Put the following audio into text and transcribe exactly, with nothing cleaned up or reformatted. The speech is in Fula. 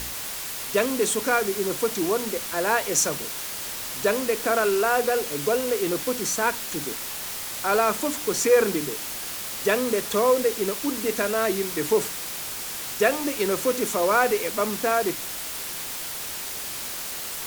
jangde sukaɓe ina foti wonde ala e sago jangde karallagal e golle ina foti saktude ala fof ko serndide jangde towde ina udditana yimɓe fof jangde ina foti fawade e ɓamtade